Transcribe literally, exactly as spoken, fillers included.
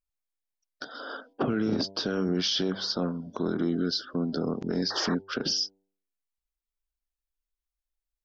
"Polyester" received some good reviews from the mainstream press.